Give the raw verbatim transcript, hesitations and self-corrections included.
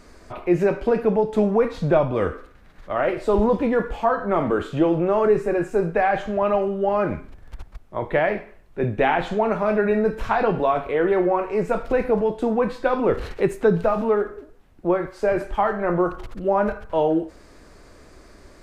is applicable to which doubler? All right, so look at your part numbers. You'll notice that it says dash one oh one, okay? The dash one hundred in the title block, area one, is applicable to which doubler? It's the doubler where it says part number one oh